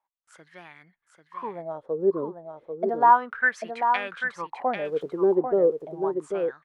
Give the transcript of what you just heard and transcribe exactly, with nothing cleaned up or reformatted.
said Van, said Van, cooling off a little, cooling off a little, and allowing Percy and allowing to edge Percy into a corner with a beloved boat and one sail.